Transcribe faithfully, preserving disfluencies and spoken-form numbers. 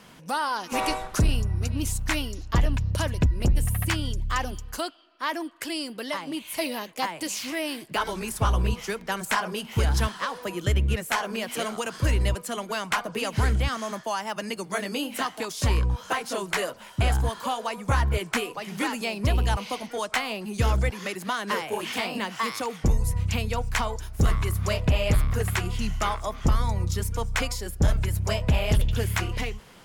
Ride, make it cream, make me scream. Out in public, make a scene. I don't cook, I don't clean, but let Aye. me tell you, I got Aye. this ring. Gobble me, swallow me, drip down inside of me. Quick yeah. jump out for you, let it get inside of me. I tell them where to put it, never tell them where I'm about to be. I run down on them before I have a nigga running me. Talk your shit, bite your lip. Ask for a call while you ride that dick. You really ain't never got him fucking for a thing. He already made his mind up before he came. Now get your boots, hang your coat for this wet ass pussy. He bought a phone just for pictures of this wet ass pussy. Hey,